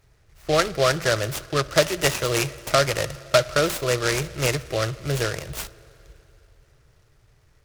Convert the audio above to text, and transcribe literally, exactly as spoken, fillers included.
Foreign-born Germans were prejudicially targeted by pro-slavery native-born Missourians.